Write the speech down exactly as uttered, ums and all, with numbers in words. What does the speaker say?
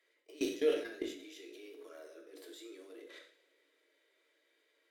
E il giornale ci dice che con Adalberto Signore